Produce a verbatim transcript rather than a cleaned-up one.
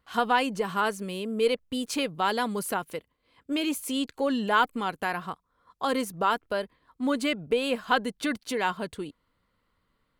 ہوائی جہاز میں میرے پیچھے والا مسافر میری سیٹ کو لات مارتا رہا اور اس بات پر مجھے بے حد چڑچڑاہٹ ہوئی۔